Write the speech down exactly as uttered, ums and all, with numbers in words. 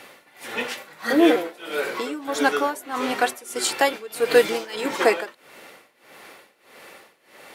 Ее можно классно, мне кажется, сочетать будет с вот той длинной юбкой,